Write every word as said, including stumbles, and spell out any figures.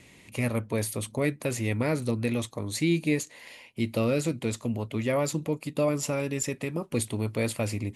qué repuestos cuentas y demás, dónde los consigues y todo eso. Entonces, como tú ya vas un poquito avanzada en ese tema, pues tú me puedes facilitar